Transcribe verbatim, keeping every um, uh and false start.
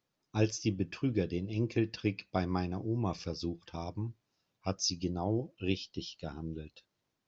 Als die Betrüger den Enkeltrick bei meiner Oma versucht haben, hat sie genau richtig gehandelt.